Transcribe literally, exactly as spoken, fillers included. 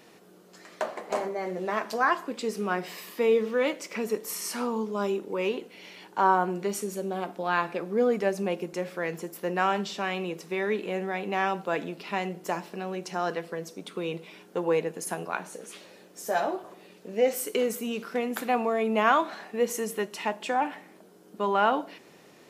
And then the matte black, which is my favorite because it's so lightweight. Um, this is a matte black. It really does make a difference. It's the non-shiny. It's very in right now, but you can definitely tell a difference between the weight of the sunglasses. So this is the Crins that I'm wearing now. This is the Tetra below.